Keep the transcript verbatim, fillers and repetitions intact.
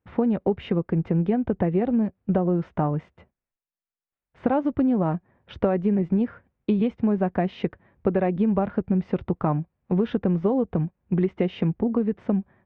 в фоне общего контингента таверны долой усталость. Сразу поняла, что один из них и есть мой заказчик по дорогим бархатным сюртукам, вышитым золотом, блестящим пуговицам,